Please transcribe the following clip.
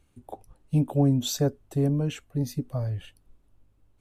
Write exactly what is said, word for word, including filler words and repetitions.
incluindo sete temas principais.